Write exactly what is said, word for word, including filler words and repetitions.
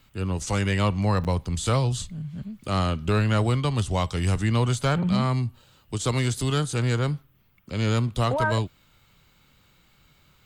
you know, finding out more about themselves mm-hmm. uh, during that window, Miz Walker. Have you noticed that mm-hmm. um, with some of your students? Any of them? Any of them talked well, about?